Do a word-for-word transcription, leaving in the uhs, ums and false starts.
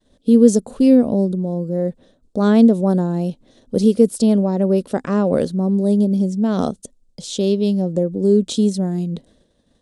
He was a queer old Mulgar, blind of one eye, but he could stand wide awake for hours, mumbling in his mouth, a shaving of their blue cheese rind.